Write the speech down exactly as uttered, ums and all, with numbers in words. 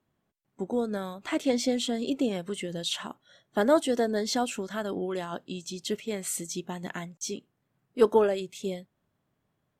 不过呢，太田先生一点也不觉得吵，反倒觉得能消除他的无聊以及这片死寂般的安静。又过了一天，